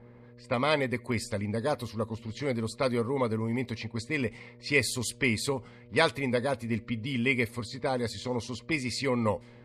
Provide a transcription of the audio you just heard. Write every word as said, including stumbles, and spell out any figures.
Stamane, ed è questa, l'indagato sulla costruzione dello stadio a Roma del Movimento cinque Stelle si è sospeso, gli altri indagati del P D, Lega e Forza Italia si sono sospesi sì o no.